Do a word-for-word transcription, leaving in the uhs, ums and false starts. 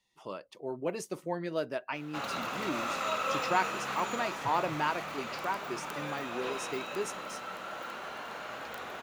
output, or what is the formula that I need to use to track this? How can I automatically track this in my real estate business?